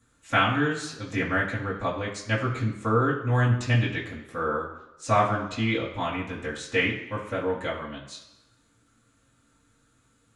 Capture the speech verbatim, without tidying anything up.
Founders of the American republics never conferred nor intended to confer sovereignty upon either their state or federal governments.